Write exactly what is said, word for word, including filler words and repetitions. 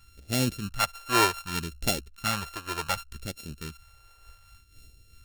Harry can pass through with his kite, trying to figure the best protection thing.